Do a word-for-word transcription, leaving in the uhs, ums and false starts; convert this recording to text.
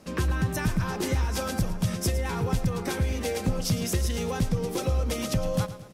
Alanta Abia Zonto, say I want to carry the Gucci, say she want to follow me Joe.